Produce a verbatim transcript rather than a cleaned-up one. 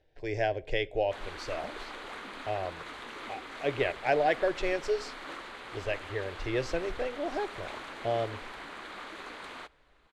have a cakewalk themselves. Um, again, I like our chances. Does that guarantee us anything? Well, heck no. Um,